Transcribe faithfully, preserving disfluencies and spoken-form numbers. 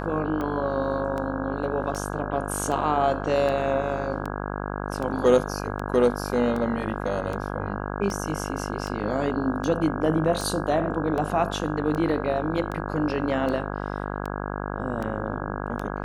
con uh, le uova strapazzate, insomma. Colazio- colazione all'americana, insomma. Sì, sì, sì, sì, sì, eh, già di- da diverso tempo che la faccio e devo dire che mi è più congeniale. Eh, Ok.